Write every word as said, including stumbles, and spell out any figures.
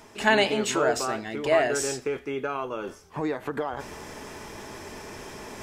Kind of interesting, I guess. two hundred fifty dollars. Oh yeah, I forgot.